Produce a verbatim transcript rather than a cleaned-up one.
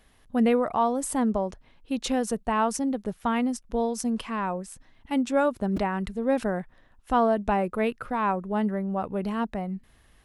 When they were all assembled, he chose a thousand of the finest bulls and cows, and drove them down to the river, followed by a great crowd wondering what would happen.